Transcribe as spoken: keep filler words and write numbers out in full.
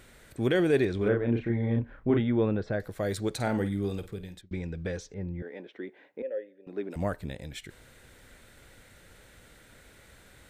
whatever that is, whatever industry you're in, what are you willing to sacrifice? What time are you willing to put into being the best in your industry? And are you even leaving a mark in that industry?